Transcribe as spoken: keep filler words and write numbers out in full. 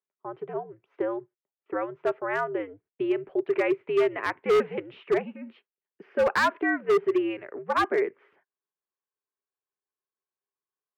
haunted home, still throwing stuff around and being poltergeisty and active and strange. So after visiting Robert's